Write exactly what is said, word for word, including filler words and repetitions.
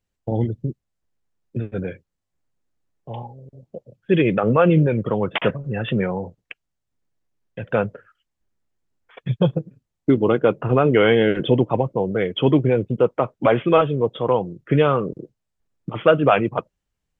어, 근데, 진- 네네. 어, 확실히 낭만 있는 그런 걸 진짜 많이 하시네요. 약간, 그 뭐랄까, 다낭 여행을 저도 가봤었는데, 저도 그냥 진짜 딱 말씀하신 것처럼, 그냥 마사지 많이 받고,